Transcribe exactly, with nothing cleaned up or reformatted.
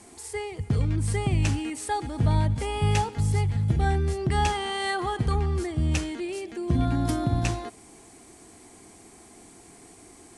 से तुमसे ही सब बातें अब से बन गए हो तुम मेरी दुआ।